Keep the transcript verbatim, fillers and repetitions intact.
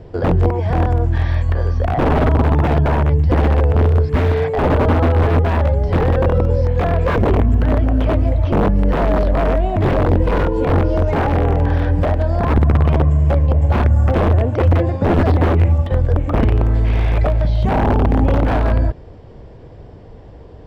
living hell, 'cause everybody tells, everybody tells. But can you keep this way? Better lock it in your pocket and take it to the grave in the show.